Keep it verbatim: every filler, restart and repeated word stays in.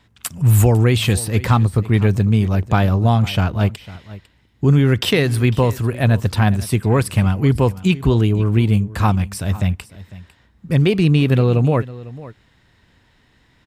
voracious a comic book reader than me, like by a long shot. Like when we were kids, we both, re- and at the time the Secret Wars came out, we both equally were reading comics, I think. And maybe me even a little more.